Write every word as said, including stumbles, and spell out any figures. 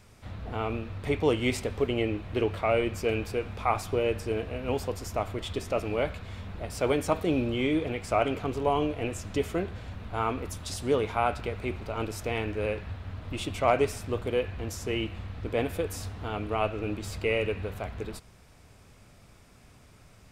Um, people are used to putting in little codes and uh, passwords and, and all sorts of stuff, which just doesn't work. Uh, so when something new and exciting comes along and it's different, um, it's just really hard to get people to understand that you should try this, look at it and see the benefits, um, rather than be scared of the fact that it's